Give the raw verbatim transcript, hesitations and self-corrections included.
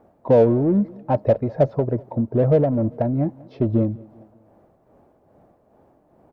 Gould aterriza sobre el complejo de la montaña Cheyenne.